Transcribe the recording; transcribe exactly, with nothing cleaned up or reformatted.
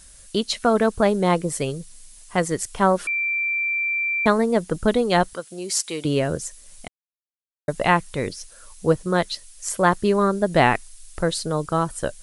Each photoplay magazine has its California telling of the putting up of new studios and of actors with much slap-you-on-the-back personal gossip.